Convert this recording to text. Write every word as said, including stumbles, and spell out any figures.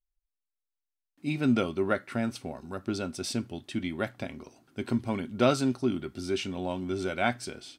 Even though the rect transform represents a simple two D rectangle, the component does include a position along the z-axis,